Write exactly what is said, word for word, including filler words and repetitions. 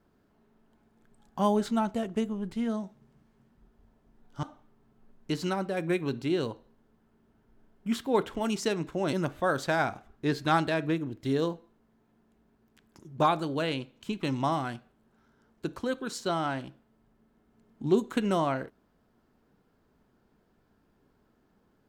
Oh, it's not that big of a deal. Huh? It's not that big of a deal. You scored twenty-seven points in the first half. It's not that big of a deal. By the way, keep in mind, the Clippers signed Luke Kennard